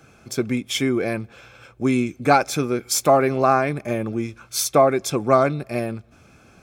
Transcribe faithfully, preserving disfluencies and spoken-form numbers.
to beat Chew, and we got to the starting line and we started to run, and